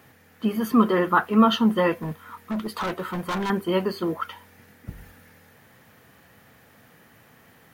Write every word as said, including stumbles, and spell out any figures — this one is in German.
Dieses Modell war immer schon selten und ist heute von Sammlern sehr gesucht.